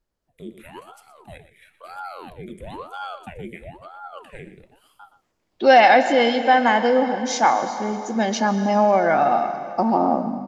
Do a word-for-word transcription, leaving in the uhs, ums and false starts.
对，而且一般来的又很少，所以基本上没有人，呃，